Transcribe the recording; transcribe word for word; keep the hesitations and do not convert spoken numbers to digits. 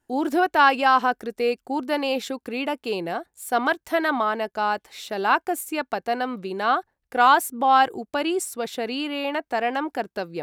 ऊर्ध्वतायाः कृते कूर्दनेषु क्रीडकेन समर्थनमानकात् शलाकस्य पतनं विना क्रास् बार् उपरि स्वशरीरेण तरणं कर्तव्यम्।